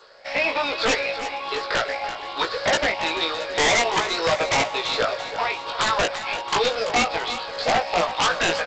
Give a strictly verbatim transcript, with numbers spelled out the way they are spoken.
Season three is coming with everything you already love about this show. Great talent, golden buzzers, also partners.